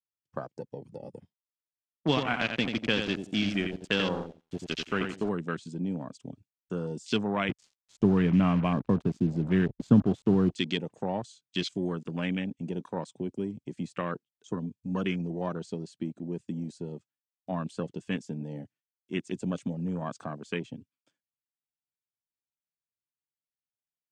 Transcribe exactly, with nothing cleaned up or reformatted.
propped up over the other. Well, I think because it's easier to tell just a straight story versus a nuanced one. The civil rights story of nonviolent protest is a very simple story to get across just for the layman and get across quickly. If you start sort of muddying the water, so to speak, with the use of armed self-defense in there, it's it's a much more nuanced conversation.